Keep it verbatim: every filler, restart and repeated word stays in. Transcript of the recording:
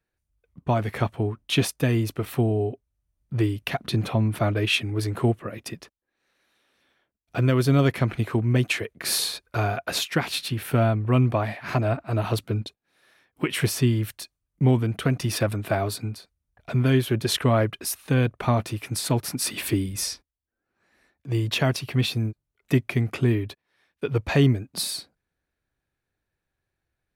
by the couple just days before the Captain Tom Foundation was incorporated. And there was another company called Matrix, uh, a strategy firm run by Hannah and her husband, which received more than twenty-seven thousand, and those were described as third-party consultancy fees. The Charity Commission did conclude that the payments